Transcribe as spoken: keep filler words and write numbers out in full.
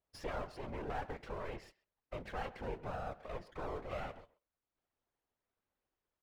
themselves in new laboratories and try to evolve as Gold had.